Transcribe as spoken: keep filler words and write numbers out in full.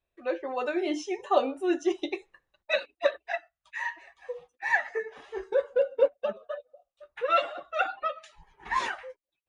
的时候，我都有点心疼自己。